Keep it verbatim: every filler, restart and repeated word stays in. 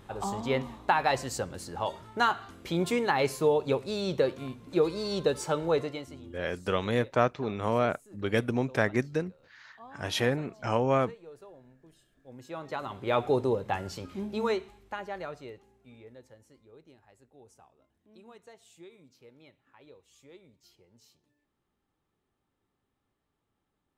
的时间大概是什么时候？那平均来说，有意义的语有意义的称谓这件事情。الدرامية بتاعته إن هو بجد ممتع جدا عشان هو。我们希望家长不要过度的担心，因为大家了解语言的层次有一点还是过少了，因为在学语前面还有学语前期。